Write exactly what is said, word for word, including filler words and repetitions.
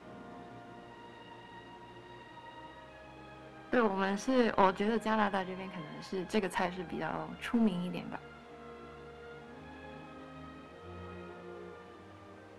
对，我们是，我觉得加拿大这边可能是这个菜是比较出名一点吧。